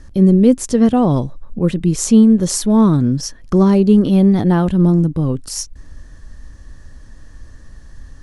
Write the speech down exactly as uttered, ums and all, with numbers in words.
In the midst of it all were to be seen the swans gliding in and out among the boats.